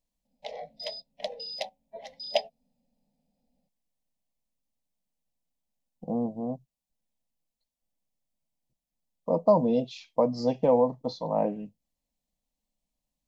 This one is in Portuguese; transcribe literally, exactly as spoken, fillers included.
Uhum. Totalmente. Pode dizer que é outro personagem.